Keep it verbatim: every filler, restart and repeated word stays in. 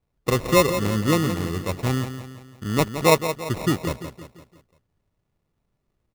Trotser menjun gakan nakrat kesukat.